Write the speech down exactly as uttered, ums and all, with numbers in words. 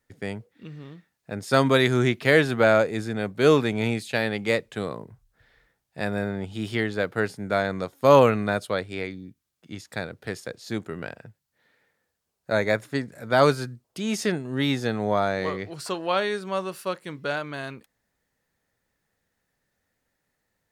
thing. Mm-hmm. And somebody who he cares about is in a building and he's trying to get to him. And then he hears that person die on the phone, and that's why he he's kind of pissed at Superman. Like, I think that was a decent reason why. Well, so why is motherfucking Batman